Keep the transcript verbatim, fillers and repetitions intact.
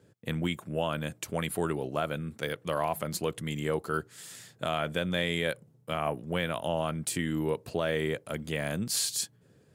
in week one, twenty-four to eleven. They, their offense looked mediocre. Uh, then they uh, went on to play against